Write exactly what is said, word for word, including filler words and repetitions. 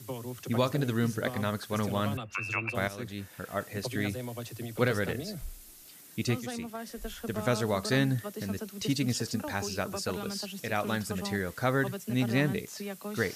You walk into the room for Economics one oh one, biology, or art history, whatever it is. You take your seat. The professor walks in, and the teaching assistant passes out the syllabus. It outlines the material covered and the exam dates. Great.